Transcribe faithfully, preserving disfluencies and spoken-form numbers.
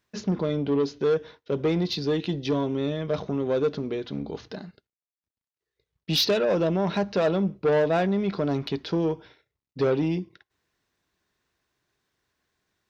تست میکنین درسته و بین چیزایی که جامعه و خانواده‌تون بهتون گفتن. بیشتر آدما حتی الان باور نمیکنن که تو داری